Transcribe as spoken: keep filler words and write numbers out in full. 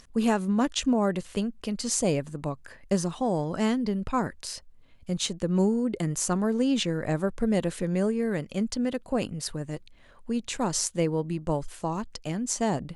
We have much more to think and to say of the book, as a whole and in parts, and should the mood and summer leisure ever permit a familiar and intimate acquaintance with it, we trust they will be both thought and said.